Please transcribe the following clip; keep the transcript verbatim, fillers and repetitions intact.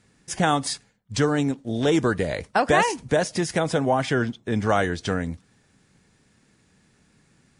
Discounts during Labor Day. Okay. Best, best discounts on washers and dryers during